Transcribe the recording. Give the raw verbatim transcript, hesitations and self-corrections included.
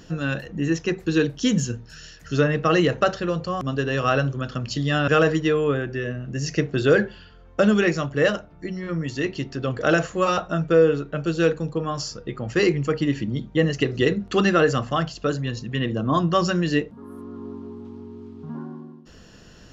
Des Escape Puzzle Kids. Je vous en ai parlé il n'y a pas très longtemps. Je demandais d'ailleurs à Alan de vous mettre un petit lien vers la vidéo des, des Escape Puzzle. Un nouvel exemplaire, Une nuit au musée, qui est donc à la fois un puzzle, un puzzle qu'on commence et qu'on fait, et qu'une fois qu'il est fini, il y a un escape game tourné vers les enfants et qui se passe bien, bien évidemment dans un musée.